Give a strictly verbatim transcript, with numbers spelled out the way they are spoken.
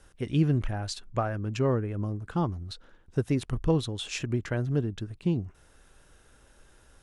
It even passed by a majority among the Commons that these proposals should be transmitted to the king.